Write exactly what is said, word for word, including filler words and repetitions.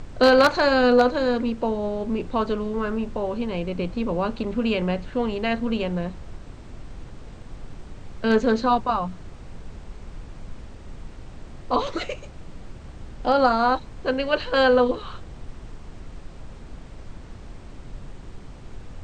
เออแล้วเธอแล้วเธอมีโปรมีพอจะรู้ไหมมีโปรที่ไหนเด็ดๆที่บอกว่ากินทุเรียนไหมช่วงนี้หน้าทุเรียนนะเออเธอชอบเปล่าอ๋อเออเหรอฉันนึกว่าเธอรู้